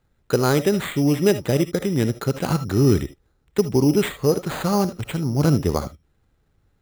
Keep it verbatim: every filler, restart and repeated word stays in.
کلاینٹن سوز مےٚ گرِ پٮ۪ٹھٕ ننہٕ خٲطرٕ اکھ گٲڑۍ تہٕ بہٕ روٗدس حٲرتہٕ سان أچھن مرن دِوان۔